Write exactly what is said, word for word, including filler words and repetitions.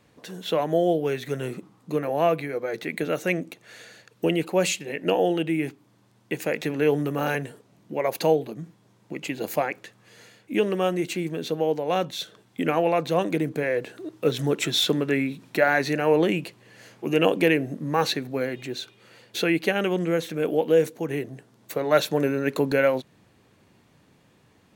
So I'm always going to going to argue about it, because I think when you question it, not only do you effectively undermine what I've told them, which is a fact, you undermine the achievements of all the lads. You know, our lads aren't getting paid as much as some of the guys in our league. Well, they're not getting massive wages. So you kind of underestimate what they've put in for less money than they could get else.